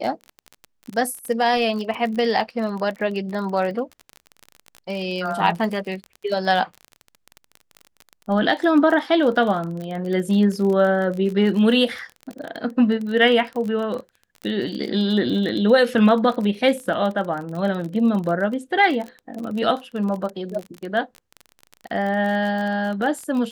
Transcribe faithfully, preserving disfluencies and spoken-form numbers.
بس بقى يعني بحب الاكل من بره جدا برضو. إيه مش اه، عارفه انت هتبتدي ولا لا. هو الاكل من بره حلو طبعا، يعني لذيذ ومريح. بيريح وبي... ال- ال- اللي واقف في المطبخ بيحس اه طبعا ان هو لما بيجيب من بره بيستريح، يعني ما بيقفش في المطبخ يطبخ وكده. آه بس